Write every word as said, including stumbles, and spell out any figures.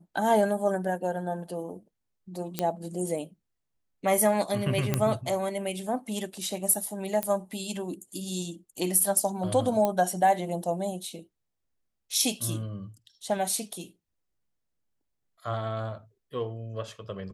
Ah, eu não vou lembrar agora o nome do, do diabo do desenho. Mas é um anime de, van- é um anime de vampiro que chega essa família vampiro e eles transformam todo Aham. mundo da cidade eventualmente. Chique. Hum. Chama Chique. Ah, eu acho que eu também